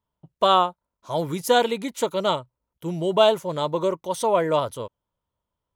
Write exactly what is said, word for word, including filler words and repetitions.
अप्पा, हांव विचार लेगीत शकना तूं मोबायल फोनाबगर कसो वाडलो हाचो.